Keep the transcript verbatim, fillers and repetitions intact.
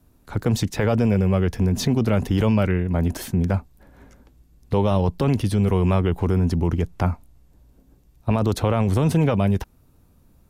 가끔씩 제가 듣는 음악을 듣는 친구들한테 이런 말을 많이 듣습니다. 너가 어떤 기준으로 음악을 고르는지 모르겠다. 아마도 저랑 우선순위가 많이